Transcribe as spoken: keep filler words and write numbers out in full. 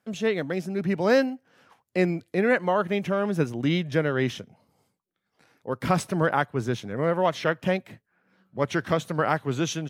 some shit, you're going to bring some new people in. In internet marketing terms, as lead generation or customer acquisition. Everyone ever watch Shark Tank? What's your customer acquisition